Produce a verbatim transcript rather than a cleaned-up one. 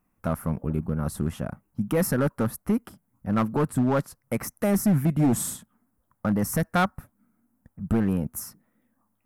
from Ole Gunnar Solskjaer. He gets a lot of stick, and I've got to watch extensive videos on the setup. Brilliant.